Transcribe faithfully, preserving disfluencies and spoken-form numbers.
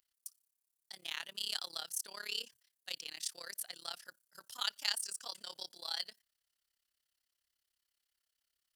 Anatomy, A Love Story by Dana Schwartz. I love her. Her podcast is called Noble Blood.